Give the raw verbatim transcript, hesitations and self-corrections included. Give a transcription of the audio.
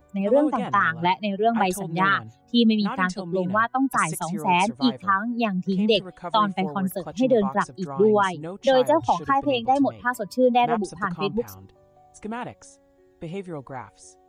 ในเรื่องต่างๆและในเรื่องใบสัญญาที่ไม่มีการตกลงว่าต้องจ่าย สองแสน อีกทั้งยังทิ้งเด็กตอนไปคอนเสิร์ตให้เดินกลับอีกด้วยโดยเจ้าของค่ายเพลงได้หมดท่าสดชื่นได้ระบุผ่าน Facebook Schematics Behavioral Graphs